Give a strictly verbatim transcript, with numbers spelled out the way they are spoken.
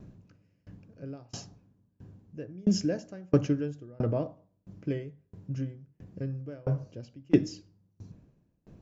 Alas, that means less time for children to run about, play, dream, and, well, just be kids.